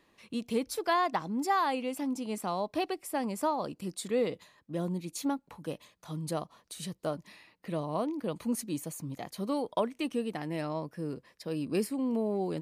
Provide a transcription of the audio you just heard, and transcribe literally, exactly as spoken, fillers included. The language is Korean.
이 대추가 남자아이를 상징해서 패백상에서 이 대추를 며느리 치마폭에 던져주셨던 그런, 그런 풍습이 있었습니다. 저도 어릴 때 기억이 나네요. 그, 저희 외숙모